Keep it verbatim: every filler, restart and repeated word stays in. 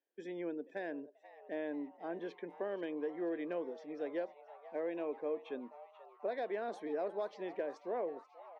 using you in the pen, and I'm just confirming that you already know this. And he's like, yep, I already know, Coach. And But I got to be honest with you, I was watching these guys throw,